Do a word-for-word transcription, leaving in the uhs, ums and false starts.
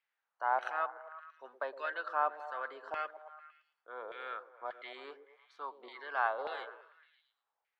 ตาครับผมไปก่อนเด้อครับสวัสดีครับเออเออหวัดดีโชคดีเด้อหล่าเอ้ย